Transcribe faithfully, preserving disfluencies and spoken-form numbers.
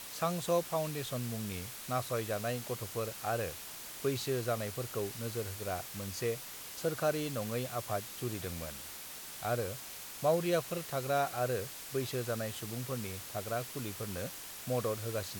सांस फाउन्डेशन मुंनि नासय जानाय गथ'फोर आरो बैसो जानायफोरखौ नोजोर होग्रा मोनसे सोरखारि नङै आफाद जुरिदोंमोन आरो मावरियाफोर थाग्रा आरो बैसो जानाय सुबुंफोरनि थाग्रा खुलिफोरनो मदद होगासिनो।